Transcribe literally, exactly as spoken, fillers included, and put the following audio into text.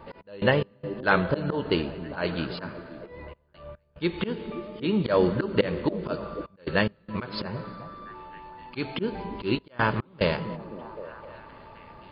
đời nay làm thân nô tỳ tại vì sao? Kiếp trước khiến dầu đốt đèn cúng Phật, đời nay mắt sáng. Kiếp trước chửi cha mắng mẹ,